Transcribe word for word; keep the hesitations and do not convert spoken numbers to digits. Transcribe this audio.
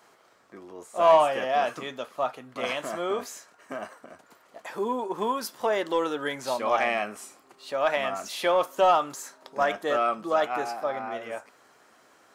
Do a little side oh step yeah, up. Dude, the fucking dance moves. Who who's played Lord of the Rings online? Show of hands. Show of hands. Show of thumbs. Like yeah, the thumbs. like this fucking video.